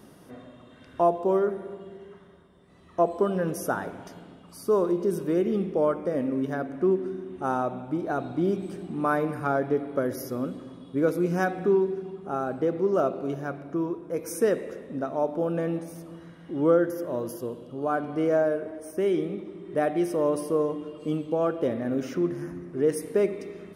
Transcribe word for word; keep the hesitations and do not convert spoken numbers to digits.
upper opponent side. So it is very important we have to uh, be a big mind-hearted person, because we have to uh, develop, we have to accept the opponent's words also. What they are saying, that is also important, and we should respect